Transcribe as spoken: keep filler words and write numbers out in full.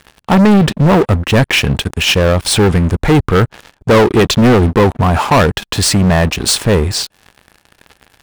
I made no objection to the sheriff serving the paper, though it nearly broke my heart to see Madge's face.